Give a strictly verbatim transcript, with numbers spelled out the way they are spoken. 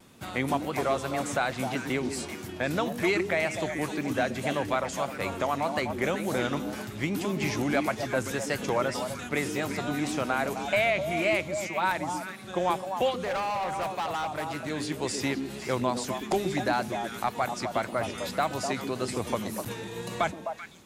em uma poderosa mensagem de Deus. Não perca esta oportunidade de renovar a sua fé. Então anota aí, Grã-Murano, vinte e um de julho, a partir das dezessete horas, presença do missionário R R Soares, com a poderosa palavra de Deus, e você é o nosso convidado a participar com a gente, tá? Você e toda a sua família.